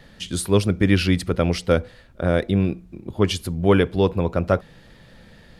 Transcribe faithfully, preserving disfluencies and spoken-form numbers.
сложно пережить, потому что э, им хочется более плотного контакта.